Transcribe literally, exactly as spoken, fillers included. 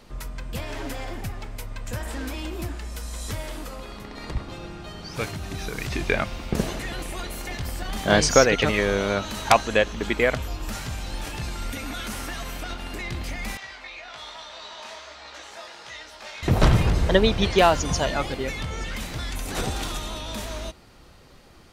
T seventy-two down. Uh, Scotty, can you uh, help with that, the B T R? Enemy P T Rs inside Arcadia.